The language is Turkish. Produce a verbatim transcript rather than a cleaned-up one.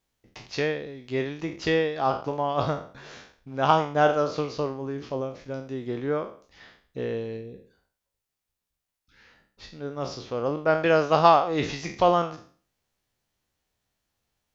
Gittikçe, gerildikçe aklıma ne hangi nereden soru sormalıyım falan filan diye geliyor. Ee, Şimdi nasıl soralım? Ben biraz daha e, fizik falan